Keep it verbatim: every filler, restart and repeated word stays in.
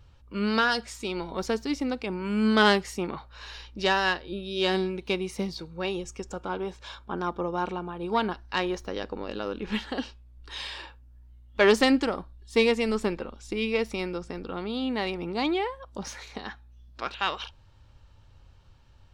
máximo, o sea, estoy diciendo que máximo, ya, y el que dices, güey, es que esta tal vez van a aprobar la marihuana, ahí está ya como del lado liberal, pero centro, sigue siendo centro, sigue siendo centro, a mí nadie me engaña, o sea, por favor.